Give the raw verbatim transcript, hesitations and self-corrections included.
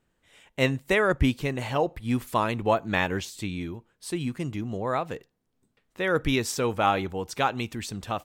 And therapy can help you find what matters to you so you can do more of it. Therapy is so valuable. It's gotten me through some tough